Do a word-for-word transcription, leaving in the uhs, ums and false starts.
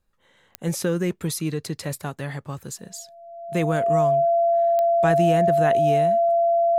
And so they proceeded to test out their hypothesis. They weren't wrong. By the end of that year,